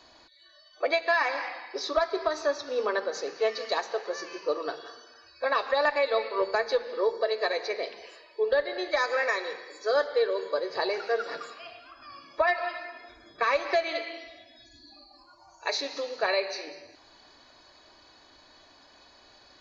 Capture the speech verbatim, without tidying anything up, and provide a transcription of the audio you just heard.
म्हणजे काय, सुरुवातीपासूनच मी म्हणत असे की याची जास्त प्रसिद्धी करू नका, कारण आपल्याला काही लोक लोकांचे रोग बरे करायचे नाही. कुंडलिनी जागरणाने जर ते रोग बरे झाले तर झाले, पण काहीतरी अशी टूम काढायची